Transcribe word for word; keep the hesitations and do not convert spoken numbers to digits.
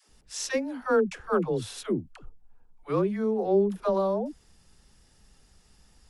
Sing her turtle soup, will you, old fellow?